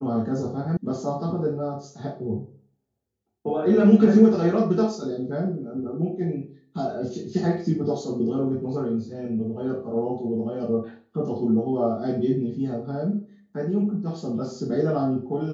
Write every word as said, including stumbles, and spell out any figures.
وهكذا فاهم، بس اعتقد انها تستحقه. هو الا ممكن في متغيرات بتحصل يعني فاهم، ممكن ه- في في حاجات كتير بتحصل بتغير وجهة نظر الانسان، بتغير قراراته، بتغير خططه اللي هو قاعد بيبني فيها فاهم. فدي ممكن تحصل، بس بعيدا عن كل